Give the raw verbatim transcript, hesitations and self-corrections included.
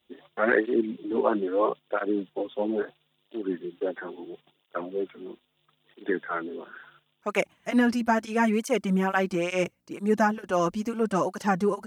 ဒါလည်းလိုအပ်နေတော့ဒါတွေပေါ်ဆောင်မဲ့ဥပဒေတွေပြဋ္ဌာန်းဖို့တောင်းလို့ကျွန်တော်ဒီထားနေပါဟုတ်ကဲ့ N L D ပါတီကရွေးချယ်တင်မြှောက်လိုက်တဲ့ဒီအမျိုးသားလွှတ်တော်ပြည်သူ့လွှတ်တော်ဥက္ကဋ္ဌဒုဥက္က